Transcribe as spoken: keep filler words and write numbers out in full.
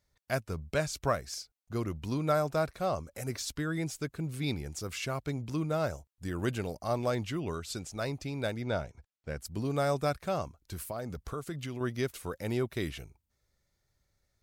At the best price, go to Blue Nile dot com and experience the convenience of shopping Blue Nile, the original online jeweler since nineteen ninety-nine. That's Blue Nile dot com to find the perfect jewelry gift for any occasion.